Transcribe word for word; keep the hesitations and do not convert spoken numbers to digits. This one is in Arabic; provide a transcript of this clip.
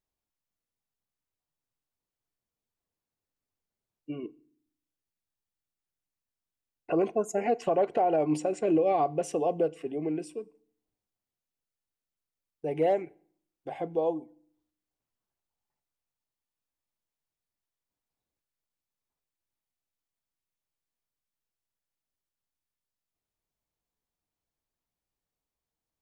مم. طب انت صحيح اتفرجت على مسلسل اللي هو عباس الابيض في اليوم الاسود؟ ده جامد، بحبه قوي.